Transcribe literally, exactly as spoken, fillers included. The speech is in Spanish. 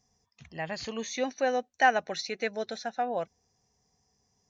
La resolución fue adoptada por siete votos a favor.